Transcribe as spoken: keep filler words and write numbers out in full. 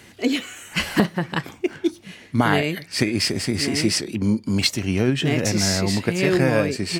Ja. Maar nee. ze, is, ze, is, nee. ze is mysterieuzer nee, en uh, hoe moet ik het zeggen? Ze is,